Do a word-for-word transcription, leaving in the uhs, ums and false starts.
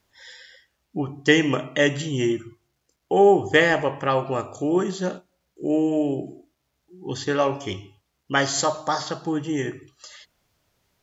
O tema é dinheiro, ou verba para alguma coisa, ou, ou sei lá o quê, mas só passa por dinheiro.